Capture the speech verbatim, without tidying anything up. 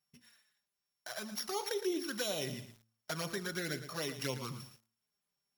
and starting these today. And I think they're doing a great job of